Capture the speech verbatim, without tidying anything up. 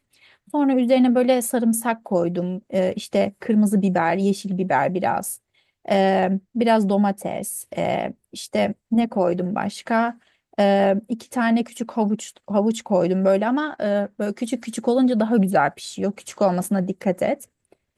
Sonra üzerine böyle sarımsak koydum. Ee, işte kırmızı biber, yeşil biber biraz. Ee, biraz domates. Ee, işte ne koydum başka? Ee, iki tane küçük havuç havuç koydum böyle ama e, böyle küçük küçük olunca daha güzel pişiyor. Küçük olmasına dikkat et.